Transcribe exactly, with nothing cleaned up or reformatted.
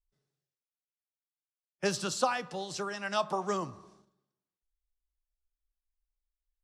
His disciples are in an upper room.